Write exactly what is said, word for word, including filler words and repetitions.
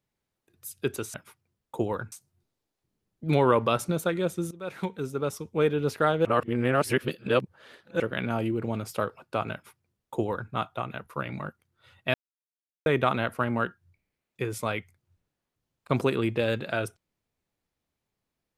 It's it's a set core. More robustness, I guess, is the better is the best way to describe it. Right now, you would want to start with .NET Core, not .NET Framework. And say .NET Framework is like completely dead as